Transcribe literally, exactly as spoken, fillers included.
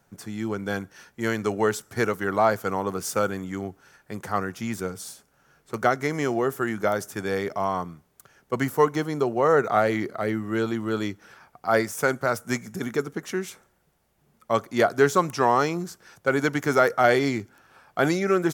to you, and then you're in the worst pit of your life, and all of a sudden you encounter Jesus. So God gave me a word for you guys today. Um, but before giving the word, I I really, really, I sent past, did, did you get the pictures? Okay, yeah, there's some drawings that I did because I, I, I need you to understand